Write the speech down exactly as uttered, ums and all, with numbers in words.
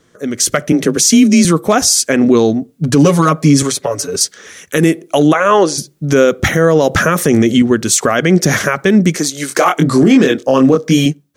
am expecting to receive these requests and will deliver up these responses. And it allows the parallel pathing that you were describing to happen because you've got agreement on what the